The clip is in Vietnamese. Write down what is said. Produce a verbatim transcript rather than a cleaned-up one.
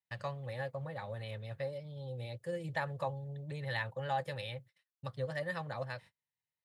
À, con mẹ ơi con mới đậu rồi nè, mẹ phải mẹ cứ yên tâm, con đi này làm con lo cho mẹ, mặc dù có thể nó không đậu thật.